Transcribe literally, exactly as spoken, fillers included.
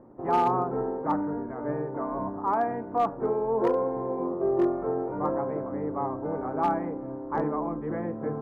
Ja, sag schon in der Welt doch einfach du. Macarena, Reba, Hulalei, einmal um die Welt ist